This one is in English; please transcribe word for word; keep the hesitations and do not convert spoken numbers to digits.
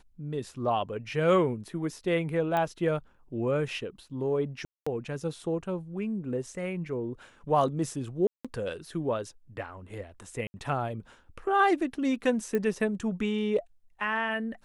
Miss Laba Jones, who was staying here last year, worships Lloyd George as a sort of wingless angel, while Missus Walters, who was down here at the same time, privately considers him to be an